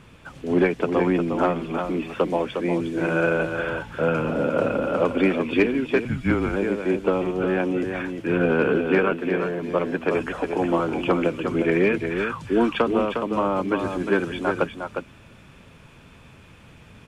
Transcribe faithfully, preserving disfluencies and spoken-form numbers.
ولاية النووين نهار الخميس سبعة وعشرين ابريل الجاري، وتتزيون هذه في اطار يعني الزيارات اللي برمتها الحكومه لجمله الولايات، وان شاء الله فما مجلس وزاري باش نعقد